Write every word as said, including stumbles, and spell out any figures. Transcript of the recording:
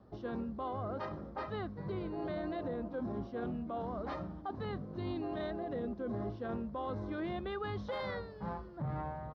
Boys, fifteen minute intermission, boys, a fifteen minute intermission, boys, you hear me wishing.